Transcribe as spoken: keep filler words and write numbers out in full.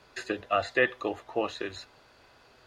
Listed are state golf courses.